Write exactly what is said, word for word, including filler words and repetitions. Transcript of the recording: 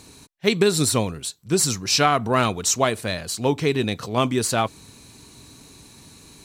Hey, business owners, this is Rashad Brown with Swipe Fast, located in Columbia, South